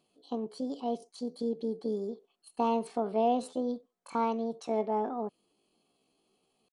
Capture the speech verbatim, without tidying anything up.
and T H T T B D stands for Variously Tiny Turbo Auto.